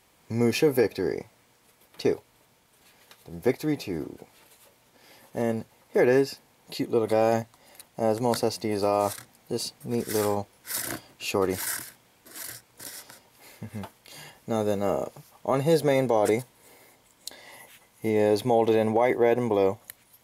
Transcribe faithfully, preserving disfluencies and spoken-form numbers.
Musha Victory two. The Victory two. And here it is. Cute little guy. As most S Ds are. This neat little shorty. Now then, uh, on his main body, he is molded in white, red, and blue.